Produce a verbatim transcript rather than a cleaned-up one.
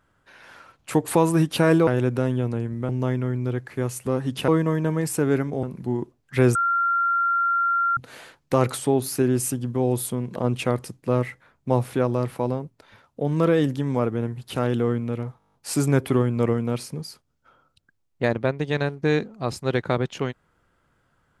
Çok fazla hikayeli aileden yanayım. Ben online oyunlara kıyasla hikaye oyun oynamayı severim. On, bu Res Dark Souls serisi gibi olsun, Uncharted'lar, Mafyalar falan. Onlara ilgim var benim hikayeli oyunlara. Siz ne tür oyunlar oynarsınız? Yani ben de genelde aslında rekabetçi oyun